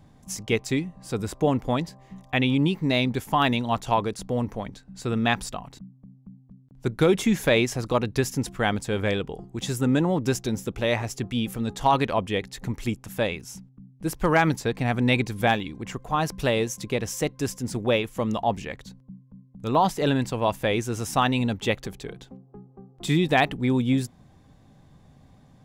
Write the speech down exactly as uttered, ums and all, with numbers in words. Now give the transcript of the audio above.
get to, so the spawn point, and a unique name defining our target spawn point, so the map start. The go-to phase has got a distance parameter available, which is the minimal distance the player has to be from the target object to complete the phase. This parameter can have a negative value, which requires players to get a set distance away from the object. The last element of our phase is assigning an objective to it. To do that, we will use